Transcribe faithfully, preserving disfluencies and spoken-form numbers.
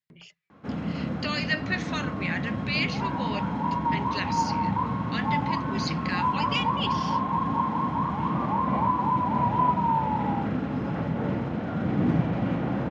Doedd y perfformiad yn bell o fod yn glasur, ond y peth pwysicaf oedd ennill.